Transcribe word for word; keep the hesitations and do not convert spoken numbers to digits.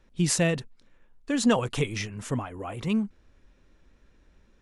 He said, "There's no occasion for my writing."